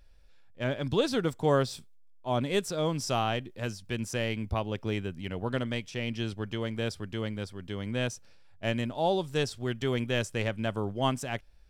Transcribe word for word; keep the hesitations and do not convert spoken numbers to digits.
And, and Blizzard, of course, on its own side, has been saying publicly that, you know, we're going to make changes. We're doing this. We're doing this. We're doing this. And in all of this, we're doing this. They have never once act-